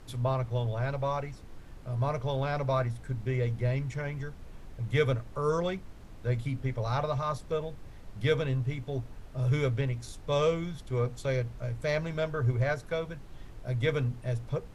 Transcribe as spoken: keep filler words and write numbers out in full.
of monoclonal antibodies. Uh, monoclonal antibodies could be a game changer. Given early, they keep people out of the hospital. Given in people uh, who have been exposed to, a, say, a, a family member who has COVID, uh, given as